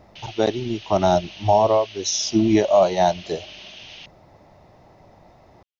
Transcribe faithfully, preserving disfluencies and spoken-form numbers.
رهبری میکنند ما را به سوی آینده.